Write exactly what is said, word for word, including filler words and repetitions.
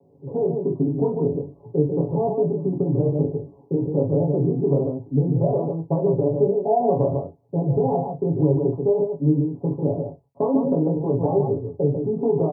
Hence, the key point is, it's the path of the truth and justice. It's the best of each of us made better by the best of all of us. And that is where success meets success. Find financial advisors as people